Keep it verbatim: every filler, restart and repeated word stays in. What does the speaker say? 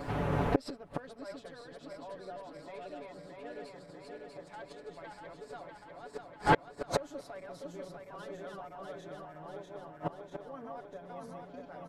This is the first this is social cycles will be able to find